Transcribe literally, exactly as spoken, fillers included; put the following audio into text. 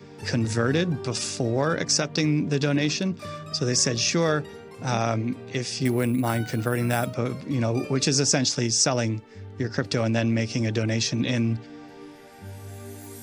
converted before accepting the donation. So they said, sure, um, if you wouldn't mind converting that, but, you know, which is essentially selling your crypto and then making a donation in